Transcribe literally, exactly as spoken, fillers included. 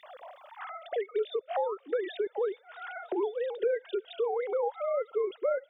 Take this apart, basically. We'll index it so we know how it goes back